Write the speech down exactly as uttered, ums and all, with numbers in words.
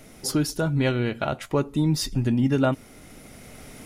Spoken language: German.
Ausrüster mehrerer Radsportteams in den Niederlanden